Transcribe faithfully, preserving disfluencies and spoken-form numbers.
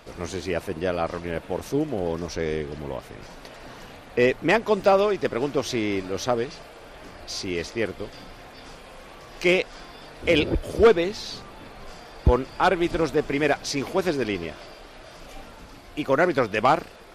Pues no sé si hacen ya las reuniones por Zoom o no sé cómo lo hacen. Eh, me han contado, y te pregunto si lo sabes, si es cierto, que el jueves, con árbitros de primera, sin jueces de línea, y con árbitros de V A R,